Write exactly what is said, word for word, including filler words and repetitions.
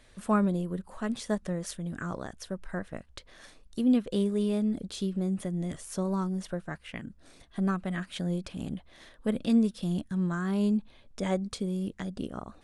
Conformity would quench the thirst for new outlets, for perfect, even if alien achievements in this, so long as perfection had not been actually attained, would indicate a mind dead to the ideal.